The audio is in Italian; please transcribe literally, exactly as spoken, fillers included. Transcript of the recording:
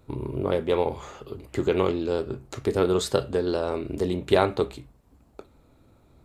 noi abbiamo, più che noi, il proprietario dello sta- del- dell'impianto che